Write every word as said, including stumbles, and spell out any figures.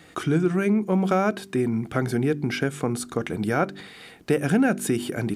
Clythering um Rat, den pensionierten Chef von Scotland Yard. Der erinnert sich an die